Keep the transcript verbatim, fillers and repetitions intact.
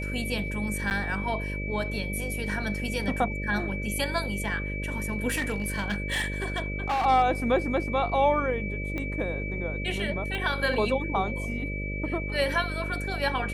推荐中餐，然后我点进去他们推荐的中餐，我得先愣一下，这好像不是中餐。啊啊，什么什么什么 orange chicken 那个，就是非常的离谱。火中糖鸡。对，他们都说特别好吃。